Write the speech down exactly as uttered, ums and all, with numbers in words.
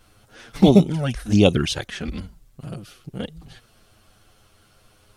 Well, like the other section of... Right?